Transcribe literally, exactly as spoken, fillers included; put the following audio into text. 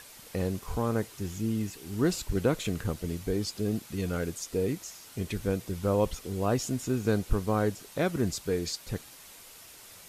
and chronic disease risk reduction company based in the United States. Intervent develops, licenses, and provides evidence-based tech